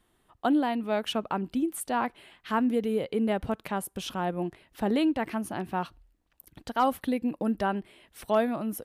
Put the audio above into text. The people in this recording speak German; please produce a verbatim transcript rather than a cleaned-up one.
Online-Workshop am Dienstag haben wir dir in der Podcast-Beschreibung verlinkt. Da kannst du einfach draufklicken und dann freuen wir uns